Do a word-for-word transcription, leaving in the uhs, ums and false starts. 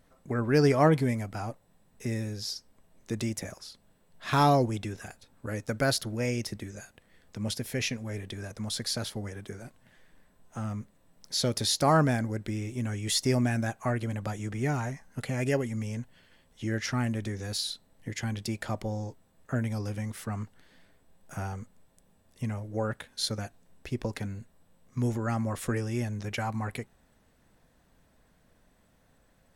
we're really arguing about is the details. How we do that, right? The best way to do that. The most efficient way to do that. The most successful way to do that. Um, so to Starman would be, you know, you steelman that argument about U B I. Okay, I get what you mean. You're trying to do this. You're trying to decouple earning a living from, um, you know, work so that people can move around more freely and the job market